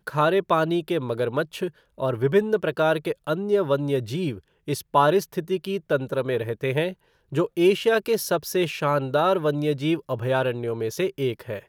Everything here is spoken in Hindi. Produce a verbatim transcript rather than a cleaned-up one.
खारे पानी के मगरमच्छ और विभिन्न प्रकार के अन्य वन्यजीव इस पारिस्थितिकी तंत्र में रहते हैं, जो एशिया के सबसे शानदार वन्यजीव अभयारण्यों में से एक है।